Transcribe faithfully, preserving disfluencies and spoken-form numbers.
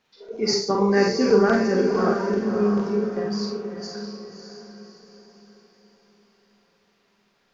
Isomwa ry'urubanza rwa Uwinkindi ryasubitswe